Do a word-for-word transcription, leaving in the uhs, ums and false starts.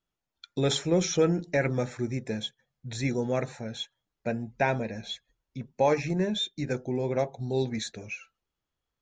Les flors són hermafrodites, zigomorfes, pentàmeres, hipògines i de color groc molt vistós.